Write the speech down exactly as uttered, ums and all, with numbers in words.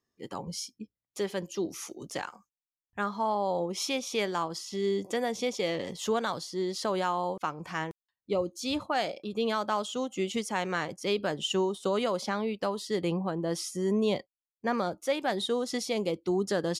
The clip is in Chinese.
的东西，这份祝福这样。然后谢谢老师，真的谢谢淑恩老师受邀访谈，有机会一定要到书局去采买这一本书，所有相遇都是灵魂的思念。那么这一本书是献给读者的